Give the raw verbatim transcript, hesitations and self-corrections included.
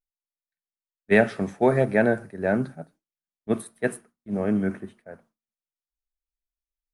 Wer schon vorher gerne gelernt hat, nutzt jetzt die neuen Möglichkeiten.